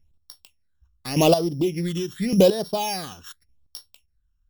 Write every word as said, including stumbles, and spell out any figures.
Amala with big with it, feel belly fast.